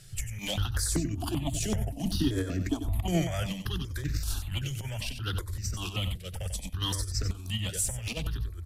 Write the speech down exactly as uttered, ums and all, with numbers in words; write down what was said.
une action de prévention routière. Et puis revenons à n'en pas douter, le nouveau marché de la Coquille Saint-Jacques battra son plein ce samedi à Saint-Jacques